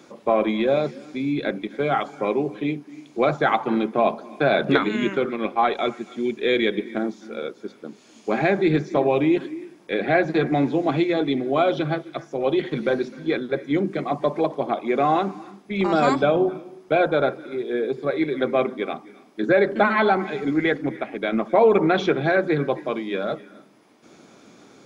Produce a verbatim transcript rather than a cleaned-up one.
الطاريات في الدفاع الصاروخي واسعة النطاق ثاد نعم. اللي هي Terminal High Altitude Area Defense System. وهذه الصواريخ هذه المنظومة هي لمواجهة الصواريخ البالستية التي يمكن أن تطلقها إيران فيما أه. لو بادرت إسرائيل إلى ضرب إيران. لذلك تعلم الولايات المتحدة أن فور نشر هذه البطاريات